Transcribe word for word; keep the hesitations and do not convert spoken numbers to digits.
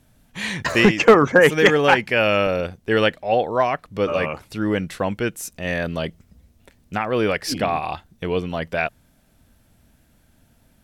They, Correct. So they were like uh, they were like alt rock, but uh, like threw in trumpets and like not really like ska. It wasn't like that.